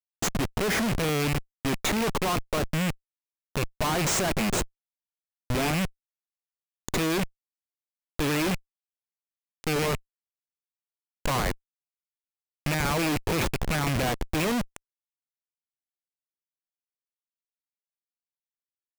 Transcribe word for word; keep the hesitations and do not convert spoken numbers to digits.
You push and hold your two o'clock button for five seconds. One, two, three, four, five. Now we push the crown back in.